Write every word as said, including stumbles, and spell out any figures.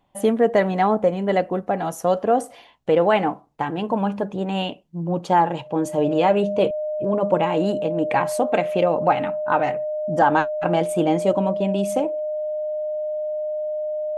Siempre terminamos teniendo la culpa nosotros, pero bueno, también como esto tiene mucha responsabilidad, ¿viste? Uno por ahí, en mi caso, prefiero, bueno, a ver, llamarme al silencio como quien dice